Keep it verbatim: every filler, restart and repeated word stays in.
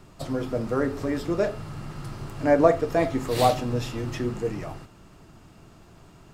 The customer's been very pleased with it, and I'd like to thank you for watching this YouTube video.